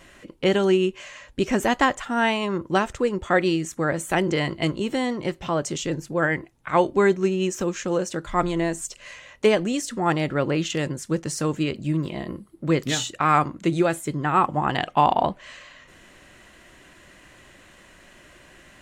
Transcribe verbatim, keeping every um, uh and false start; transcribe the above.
Italy, because at that time, left-wing parties were ascendant. And even if politicians weren't outwardly socialist or communist, they at least wanted relations with the Soviet Union, which yeah. um, the U S did not want at all.